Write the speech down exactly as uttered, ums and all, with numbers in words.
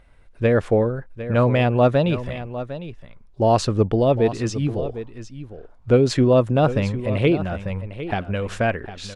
Therefore, Therefore no man love anything. No man love anything. Loss of the beloved, is, of the evil. beloved is evil. Those who love nothing, who and, love hate nothing, and hate have nothing no fetters. Have no